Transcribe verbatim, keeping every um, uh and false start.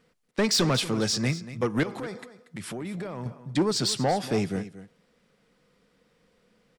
Thanks so much for listening, but real quick, before you go, do us a small favor.